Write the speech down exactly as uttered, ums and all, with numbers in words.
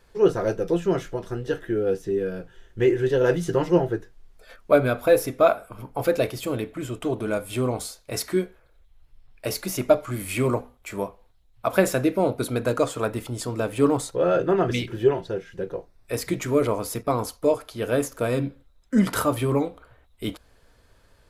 Ça reste d'attention, hein. Je suis pas en train de dire que euh, c'est. euh, Mais je veux dire, la vie, c'est dangereux en fait. Ouais, mais après, c'est pas. En fait, la question, elle est plus autour de la violence. Est-ce que, est-ce que c'est pas plus violent, tu vois? Après, ça dépend. On peut se mettre d'accord sur la définition de la violence. Ouais, non, non, mais c'est Mais plus violent, ça, je suis d'accord. est-ce que tu vois, genre, c'est pas un sport qui reste quand même ultra violent et